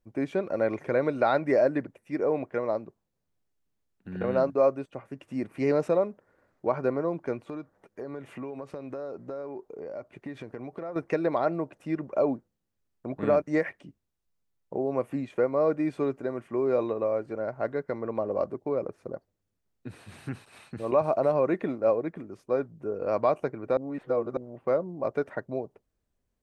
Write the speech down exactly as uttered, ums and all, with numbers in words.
presentation. انا الكلام اللي عندي اقل بكتير قوي من الكلام اللي عنده. الكلام اللي امم. عنده قاعد يشرح فيه كتير. في مثلا واحده منهم كان صوره ايميل فلو مثلا، ده ده ابلكيشن كان ممكن اقعد اتكلم عنه كتير قوي، كان ممكن امم. يقعد يحكي. هو ما فيش فاهم، هو دي صوره ايميل فلو، يلا لو عايزين اي حاجه كملوا مع اللي بعدكم، يلا السلام. والله انا هوريك ال... هوريك السلايد، هبعت لك البتاع ده، وفاهم هتضحك موت.